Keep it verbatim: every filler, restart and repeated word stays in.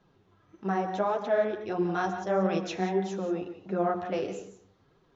My daughter, you must return to your place.